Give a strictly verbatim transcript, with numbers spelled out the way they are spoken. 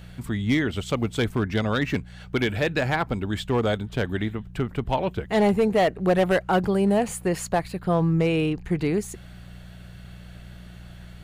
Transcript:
for years, or some would say for a generation, but it had to happen to restore that integrity to, to, to politics. And I think that whatever ugliness this spectacle may produce,